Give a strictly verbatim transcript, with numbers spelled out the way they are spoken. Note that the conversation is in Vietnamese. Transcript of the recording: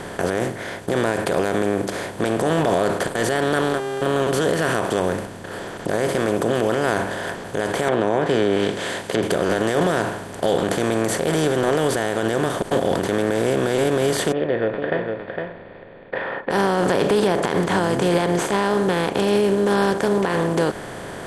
Đấy, nhưng mà kiểu là mình mình cũng bỏ thời gian năm năm rưỡi ra học rồi. Đấy, thì mình cũng muốn là là theo nó thì thì kiểu là nếu mà ổn thì mình sẽ đi với nó lâu dài, còn nếu mà không ổn thì mình mới mới mới suy nghĩ để hướng khác. À, vậy bây giờ tạm thời thì làm sao mà em cân bằng được